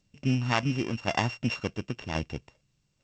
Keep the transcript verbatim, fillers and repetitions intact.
haben Sie unsere ersten Schritte begleitet.